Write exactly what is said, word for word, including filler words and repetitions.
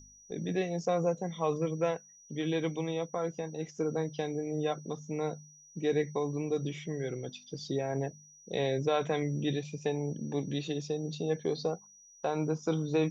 E, Bir de insan zaten hazırda birileri bunu yaparken ekstradan kendinin yapmasına gerek olduğunu da düşünmüyorum açıkçası. Yani e, zaten birisi senin bu bir şeyi senin için yapıyorsa sen de sırf zevk